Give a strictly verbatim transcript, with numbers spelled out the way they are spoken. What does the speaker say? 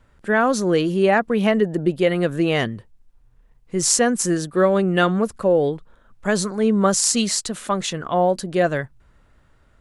Drowsily, he apprehended the beginning of the end. His senses, growing numb with cold, presently must cease to function altogether.